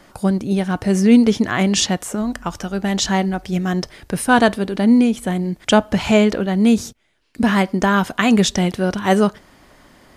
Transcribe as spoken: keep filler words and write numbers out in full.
aufgrund ihrer persönlichen Einschätzung auch darüber entscheiden, ob jemand befördert wird oder nicht, seinen Job behält oder nicht, behalten darf, eingestellt wird. Also